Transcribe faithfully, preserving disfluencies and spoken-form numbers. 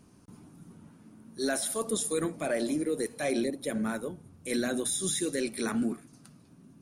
Las fotos fueron para el libro de Tyler llamado "El lado sucio del glamour".